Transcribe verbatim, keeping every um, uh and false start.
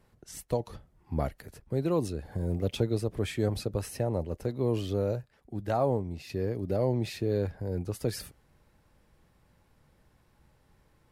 Stock Market. Moi drodzy, dlaczego zaprosiłem Sebastiana? Dlatego, że udało mi się, udało mi się dostać